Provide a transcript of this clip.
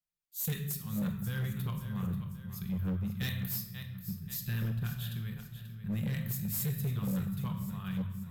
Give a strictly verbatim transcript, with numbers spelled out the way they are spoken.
sits on that very top line. So you have the X stem attached to it, and the X is sitting on that top line